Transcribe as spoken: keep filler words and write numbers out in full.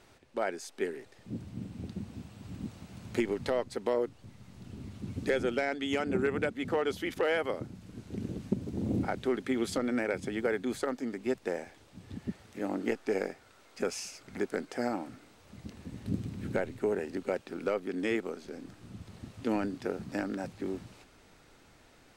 by the Spirit. People talks about there's a land beyond the river that we call the sweet forever. I told the people Sunday night, I said, you got to do something to get there. You don't get there just live in town. You got to go there. You got to love your neighbors and do unto them that you